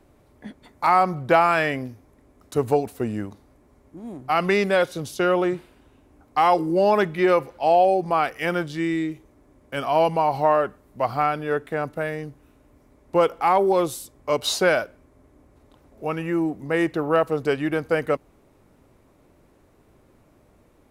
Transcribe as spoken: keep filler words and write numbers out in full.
I'm dying to vote for you. Mm. I mean that sincerely. I want to give all my energy and all my heart behind your campaign, but I was upset when you made the reference that you didn't think of